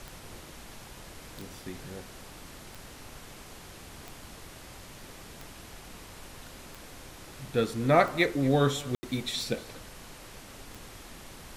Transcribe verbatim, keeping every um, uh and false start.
Let's see here. Does not get worse with each sip.